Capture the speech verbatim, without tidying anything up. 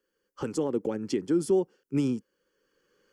很重要的关键，就是说你